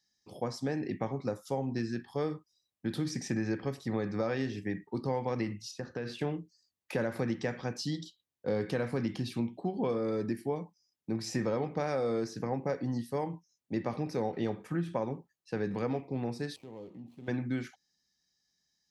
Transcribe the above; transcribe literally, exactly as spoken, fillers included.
trois semaines. Et par contre, la forme des épreuves, le truc, c'est que c'est des épreuves qui vont être variées. Je vais autant avoir des dissertations qu'à la fois des cas pratiques, euh, qu'à la fois des questions de cours, euh, des fois. Donc, c'est vraiment pas, euh, c'est vraiment pas uniforme. Mais par contre, en- et en plus, pardon, ça va être vraiment condensé sur euh, une semaine ou deux, je crois.